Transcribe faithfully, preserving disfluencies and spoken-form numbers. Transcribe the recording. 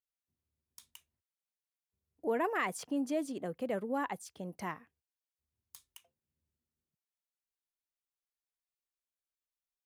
ƙorama a cikin jeji ɗauke da ruwa a cikinta.